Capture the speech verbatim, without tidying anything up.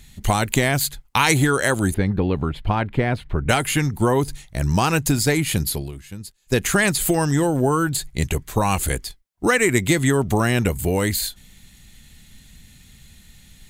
podcast, I Hear Everything delivers podcast production, growth, and monetization solutions that transform your words into profit. Ready to give your brand a voice?